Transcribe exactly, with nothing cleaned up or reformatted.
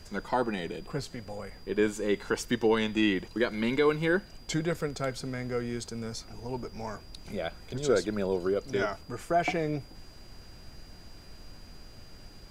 And they're carbonated. Crispy boy. It is a crispy boy indeed. We got mango in here. Two different types of mango used in this. A little bit more. Yeah. Can it's you just, uh, give me a little re-up too? Yeah. Refreshing.